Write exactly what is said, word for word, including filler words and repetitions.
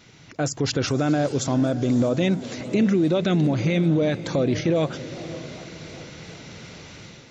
از کشته شدن اسامه بن لادن، این رویداد مهم و تاریخی را